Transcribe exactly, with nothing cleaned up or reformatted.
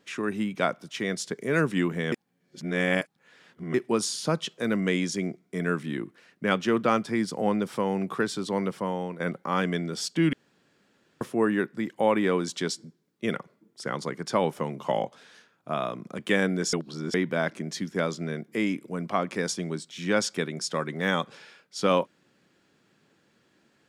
sure he got the chance to interview him. Nah. It was such an amazing interview. Now, Joe Dante's on the phone, Chris is on the phone, and I'm in the studio. Therefore, your, the audio is just, you know, sounds like a telephone call. Um, again, this was way back in two thousand eight when podcasting was just getting starting out. So